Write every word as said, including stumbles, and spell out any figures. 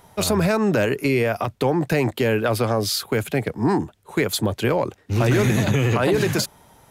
Vad som händer är att de tänker, alltså hans chefer tänker, mm, chefsmaterial. Han gör, han gör lite